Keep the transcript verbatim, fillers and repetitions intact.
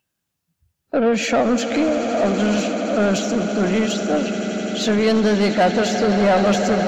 Però Chomsky, els estructuristes s'havien dedicat a estudiar l'estructura